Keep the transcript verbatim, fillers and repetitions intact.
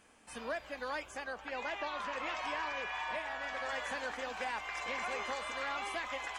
Ripped into right center field. That ball's going to be up the alley and into the right center field gap. Inslee Tolson around second.